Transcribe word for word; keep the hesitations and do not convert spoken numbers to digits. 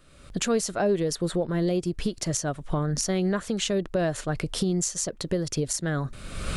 The choice of odours was what my lady piqued herself upon, saying nothing showed birth like a keen susceptibility of smell.